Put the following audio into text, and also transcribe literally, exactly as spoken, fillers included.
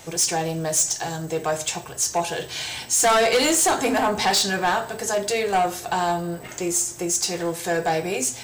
Australian Mist, um, they're both chocolate spotted. So it is something that I'm passionate about because I do love um, these, these two little fur babies.